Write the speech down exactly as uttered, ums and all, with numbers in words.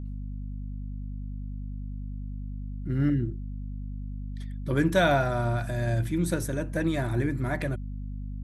امم طب انت، آه، في مسلسلات تانية علمت معاك؟ انا